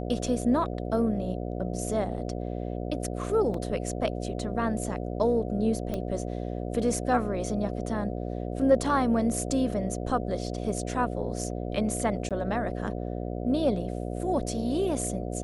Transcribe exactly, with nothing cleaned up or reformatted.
It is not only absurd, it's cruel to expect you to ransack old newspapers for discoveries in Yucatan from the time when Stevens published his travels in Central America, nearly forty years since.